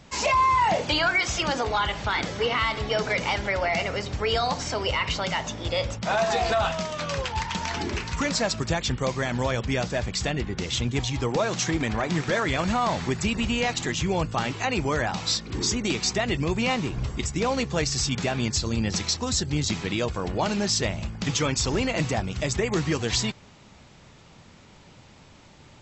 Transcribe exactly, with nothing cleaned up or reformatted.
The yogurt scene was a lot of fun. We had yogurt everywhere, and it was real, so we actually got to eat it. Magic nut. Princess Protection Program Royal B F F Extended Edition gives you the royal treatment right in your very own home with D V D extras you won't find anywhere else. See the extended movie ending. It's the only place to see Demi and Selena's exclusive music video for one and the same. And join Selena and Demi as they reveal their secret.